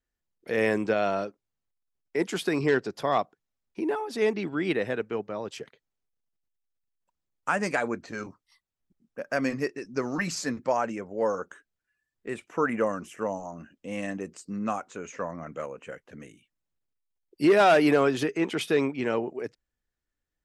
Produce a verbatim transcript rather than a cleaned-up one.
And uh, interesting here at the top, he now has Andy Reid ahead of Bill Belichick. I think I would too. I mean, the recent body of work is pretty darn strong, and it's not so strong on Belichick to me. Yeah, you know, it's interesting, you know, it,